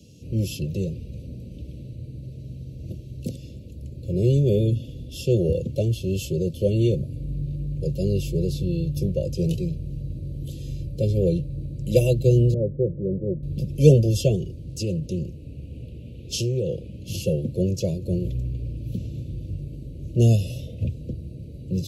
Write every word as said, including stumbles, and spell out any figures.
玉石店，可能因为是我当时学的专业嘛，我当时学的是珠宝鉴定，但是我压根在这边就用不上鉴定，只有手工加工。那你